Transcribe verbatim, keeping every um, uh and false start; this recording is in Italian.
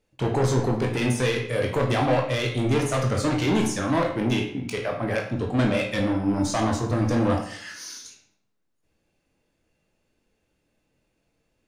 Il tuo corso di competenze, eh, ricordiamo, è indirizzato a persone che iniziano, no? E quindi che magari appunto come me eh, non, non sanno assolutamente nulla.